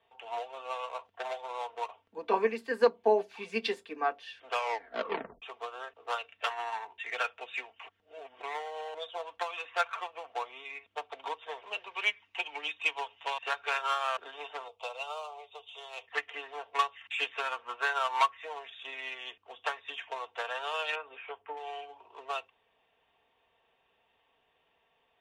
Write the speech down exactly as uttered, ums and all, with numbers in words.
Помога за, помога за отбора. Готови ли сте за по-физически матч? Да, ще бъде. Знаете, там ще играят по-силно. Но не сме готови за всякакъв двубой и сме подготвени. Сме добри футболисти в всяка една линия на терена. Мисля, че всеки един от нас ще се раздаде на максимум и ще остави всичко на терена, защото знаете,